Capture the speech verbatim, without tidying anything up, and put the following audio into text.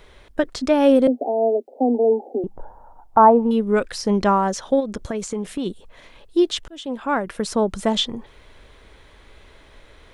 But today it is all a crumbling heap. Ivy, rooks, and daws hold the place in fee, each pushing hard for sole possession.